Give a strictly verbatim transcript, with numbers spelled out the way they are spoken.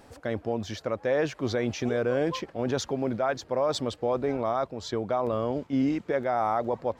Ficar em pontos estratégicos, é itinerante, onde as comunidades próximas podem ir lá com o seu galão e pegar água potável